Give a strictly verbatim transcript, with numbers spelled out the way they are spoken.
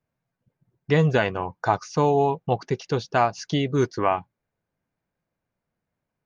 現在の滑走を目的としたスキーブーツは、